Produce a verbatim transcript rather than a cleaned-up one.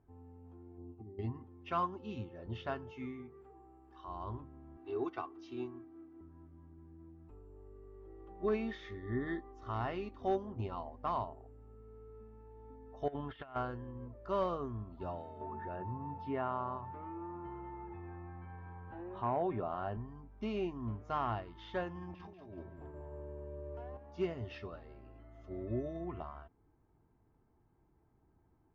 云张异人山居，唐·刘长卿。微时才通鸟道，空山更有人家。桃源定在深处，涧水浮览。